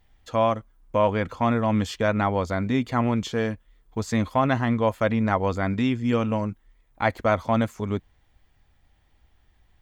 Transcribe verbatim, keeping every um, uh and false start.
تار، باقرخان رامشگر نوازنده کمانچه، حسین خان هنگافری نوازنده ویولون، اکبرخان فلوت